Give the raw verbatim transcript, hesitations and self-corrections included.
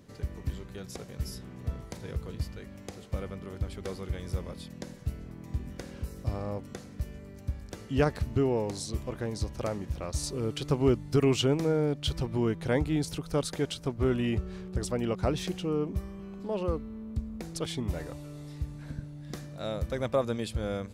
tutaj w pobliżu Kielce, więc w tej okolicy tutaj też parę wędrówek nam się udało zorganizować. A jak było z organizatorami tras? Czy to były drużyny, czy to były kręgi instruktorskie, czy to byli tak zwani lokalsi, czy może coś innego? Tak naprawdę mieliśmy